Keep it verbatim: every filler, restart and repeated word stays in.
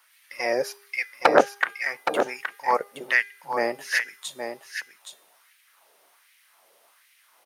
has has activate or activate main switch main switch